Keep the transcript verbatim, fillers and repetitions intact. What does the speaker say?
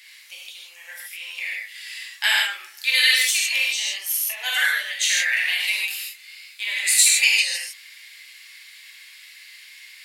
Thank you, Winifred, for being here. Um, you know, there's two pages. I love her literature, and I think, you know, there's two pages